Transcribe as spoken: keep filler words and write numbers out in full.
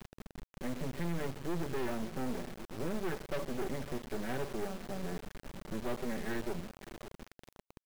and continuing through the day on Sunday. Winds are expected to increase dramatically on Sunday, resulting in areas of